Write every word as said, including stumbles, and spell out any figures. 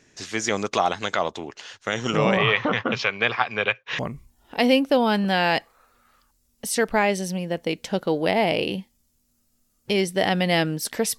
الفيزياء ونطلع على هناك على طول، فاهم اللي هو ايه عشان نلحق نرى. I think the one that surprises me that they took away is the M and M's crisp